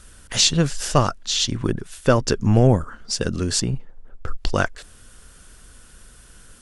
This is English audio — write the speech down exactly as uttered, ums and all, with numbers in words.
"I should have thought she would have felt it more," said Lucy, perplexed.